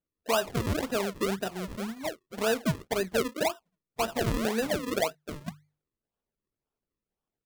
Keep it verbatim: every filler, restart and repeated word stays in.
Qualsevol agència internacional resa, per exemple, per seguiment en directe.